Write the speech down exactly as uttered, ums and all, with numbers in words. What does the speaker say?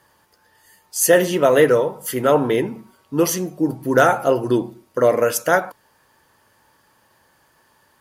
Sergi Valero finalment no s'incorporà al grup, però restà com a membre.